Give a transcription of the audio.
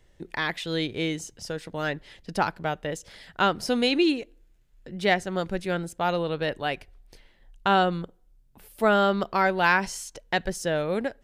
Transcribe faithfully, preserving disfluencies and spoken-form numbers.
who actually is social blind to talk about this. Um, so maybe, Jess, I'm going to put you on the spot a little bit. Like, um, from our last episode,